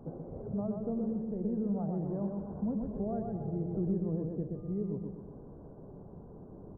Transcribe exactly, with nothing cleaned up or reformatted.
Nós estamos inseridos numa região muito forte de turismo receptivo.